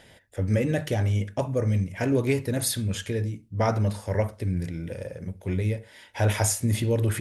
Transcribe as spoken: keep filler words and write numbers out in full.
فبما انك يعني اكبر مني، هل واجهت نفس المشكله دي بعد ما اتخرجت من ال- من الكليه؟ هل حسيت ان في برضه